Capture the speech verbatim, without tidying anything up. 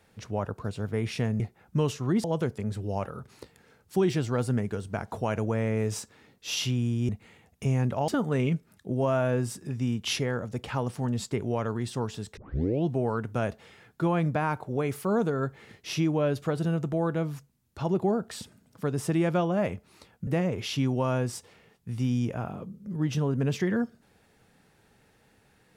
water preservation, most recent other things water. Felicia's resume goes back quite a ways. She and ultimately was the chair of the California State Water Resources Control Board, but going back way further, she was president of the Board of Public Works for the city of L A. Day, she was the uh, regional administrator